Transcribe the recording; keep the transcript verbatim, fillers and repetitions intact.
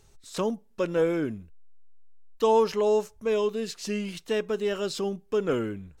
Sumpenöhn. Da schläft mir ja das Gesicht über ihrer Sumpenöhn.